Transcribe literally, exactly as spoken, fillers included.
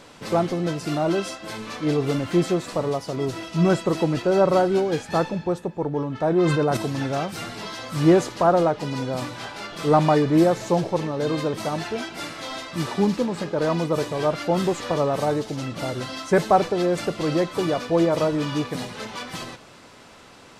plantas medicinales y los beneficios para la salud. Nuestro comité de radio está compuesto por voluntarios de la comunidad y es para la comunidad. La mayoría son jornaleros del campo y juntos nos encargamos de recaudar fondos para la radio comunitaria. Sé parte de este proyecto y apoya Radio Indígena.